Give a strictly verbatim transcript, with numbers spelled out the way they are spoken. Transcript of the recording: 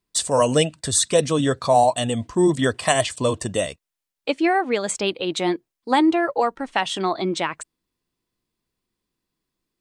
for a link to schedule your call and improve your cash flow today. If you're a real estate agent, lender, or professional in Jackson,